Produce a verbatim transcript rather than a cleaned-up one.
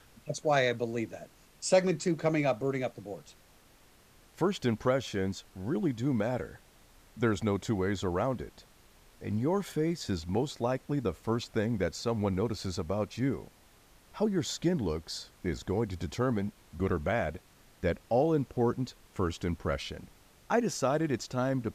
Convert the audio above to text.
That's why I believe that. Segment two coming up, Burning Up the Boards. First impressions really do matter. There's no two ways around it. And your face is most likely the first thing that someone notices about you. How your skin looks is going to determine, good or bad, that all-important first impression. I decided it's time to